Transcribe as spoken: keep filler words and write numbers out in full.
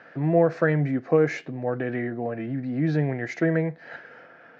The more frames you push, the more data you're going to be using when you're streaming.